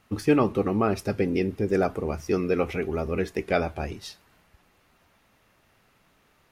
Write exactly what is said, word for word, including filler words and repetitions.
La producción autónoma está pendiente de la aprobación de los reguladores de cada país.